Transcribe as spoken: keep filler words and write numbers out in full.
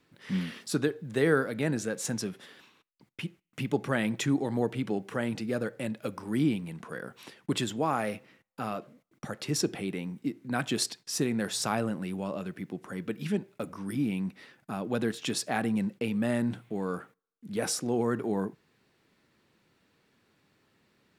Mm. So there, there again is that sense of pe- people praying, two or more people praying together and agreeing in prayer, which is why uh, participating, not just sitting there silently while other people pray, but even agreeing, uh, whether it's just adding an amen or yes, Lord, or